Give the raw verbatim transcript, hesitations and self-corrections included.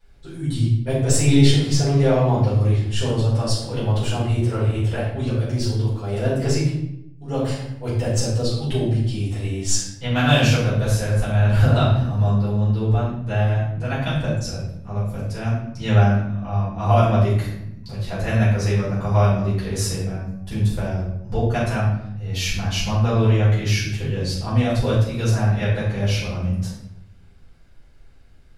ügyi megbeszélések, hiszen ugye a Mandalori sorozat az folyamatosan hétről hétre újabb epizódokkal jelentkezik. Urak, hogy tetszett az utóbbi két rész? Én már nagyon sokat beszéltem erről a Mandó Mondóban, de, de nekem tetszett alapvetően. Nyilván a, a harmadik, vagy hát ennek az évadnak a harmadik részében tűnt fel Bo-Katan és más mandalóriak is, úgyhogy ez amiatt volt igazán érdekes, valamint